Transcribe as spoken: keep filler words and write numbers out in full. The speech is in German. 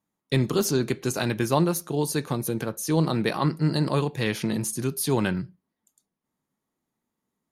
In Brüssel gibt es eine besonders große Konzentration an Beamten in europäischen Institutionen.